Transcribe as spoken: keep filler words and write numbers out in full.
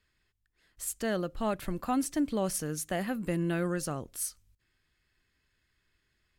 Still, apart from constant losses, there have been no results.